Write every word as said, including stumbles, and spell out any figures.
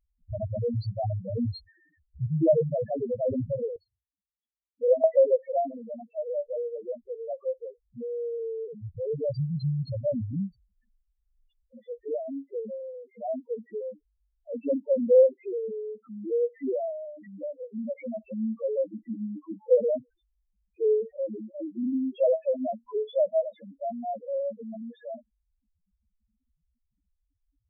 para poder visitar el país. Y ya ves alcalde de Bayern Pérez. De la mayoría de los que van a la mayoría de los oyentes de la cosa de ellas y sus iniciativas, efectivamente, claro, porque hay que entender que Dios y la imaginación con la viticultura, que el vino ya va a ser una cosa para sentar alrededor de una mesa.